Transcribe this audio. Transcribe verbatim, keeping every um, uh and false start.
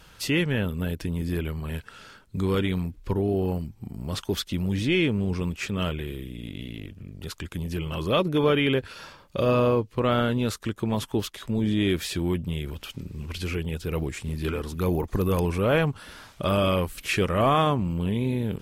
теме. На этой неделе мы говорим про московские музеи. Мы уже начинали и несколько недель назад говорили э, про несколько московских музеев. Сегодня и вот на протяжении этой рабочей недели разговор продолжаем. Э, вчера мы